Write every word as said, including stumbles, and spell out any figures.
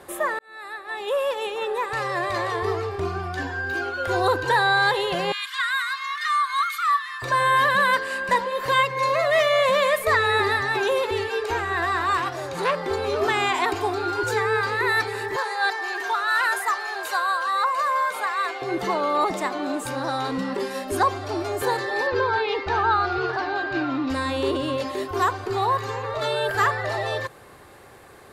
cuộc đời ba tân khách dài nhà dắt mẹ cùng cha vượt qua sóng gió gian khổ chẳng sờn dốc sức nuôi con ơn này khắc cốt khắc